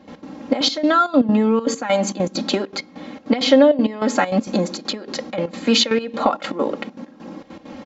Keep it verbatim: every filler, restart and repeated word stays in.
National Neuroscience Institute, National Neuroscience Institute and Fishery Port Road.